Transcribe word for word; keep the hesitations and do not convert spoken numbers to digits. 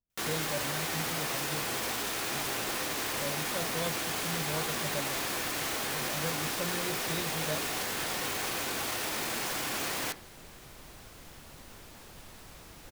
Cell करना है क्योंकि वो हाइब्रिड है और इसका कॉस्ट इस समय बहुत अच्छा चल रहा है। तो अगर इस समय ये सेल हो जाए